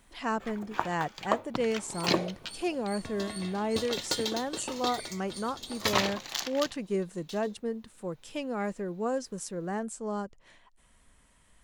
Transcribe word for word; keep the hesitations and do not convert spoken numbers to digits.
It happened that at the day assigned, King Arthur, neither Sir Lancelot might not be there, or to give the judgment, for King Arthur was with Sir Lancelot,